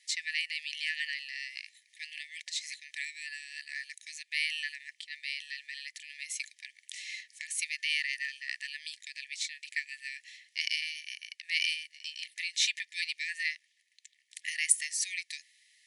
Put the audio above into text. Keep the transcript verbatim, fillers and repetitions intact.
Diceva lei da Emiliana, il, quando una volta ci si comprava la, la, la cosa bella, la macchina bella, il elettrodomestico per farsi vedere dal, dall'amico, dal vicino di casa, e, e, e il principio poi di base resta il solito.